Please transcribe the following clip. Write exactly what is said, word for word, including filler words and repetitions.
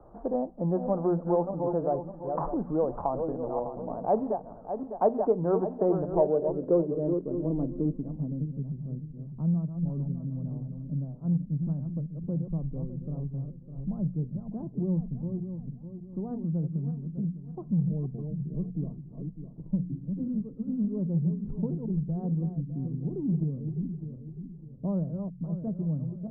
confident in this one versus Wilson because I, I was really confident in the Wilson line. I just, I just, I just get nervous fading the public as it goes against like one of my basic plans, which is like I'm not smarter than anyone else, and that I'm just gonna try and play, play the probabilities. But I was like, my goodness, now that's Wilson. For lack of a better term, it's fucking horrible. Let's be honest. This is this is like a historically bad rookie season. What are we doing? All right, my second one.